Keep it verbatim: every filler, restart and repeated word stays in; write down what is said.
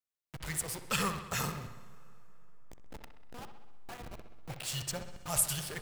Übrigens auch so... Kita, hast du dich